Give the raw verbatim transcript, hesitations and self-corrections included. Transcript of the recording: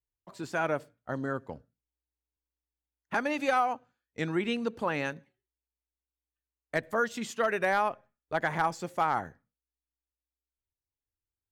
walks us out of our miracle. How many of y'all, in reading the plan, at first you started out like a house of fire?